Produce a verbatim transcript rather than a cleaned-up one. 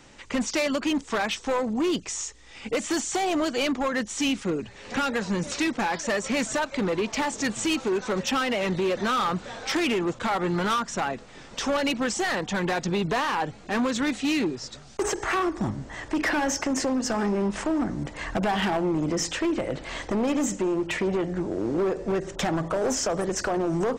can stay looking fresh for weeks. It's the same with imported seafood. Congressman Stupak says his subcommittee tested seafood from China and Vietnam treated with carbon monoxide. twenty percent turned out to be bad and was refused. It's a problem because consumers aren't informed about how meat is treated. The meat is being treated with, with chemicals so that it's going to look